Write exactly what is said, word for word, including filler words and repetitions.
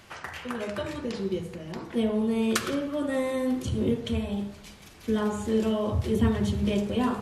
오늘 어떤 무대 준비했어요? 네, 오늘 일 부는 지금 이렇게 블라우스로 의상을 준비했고요.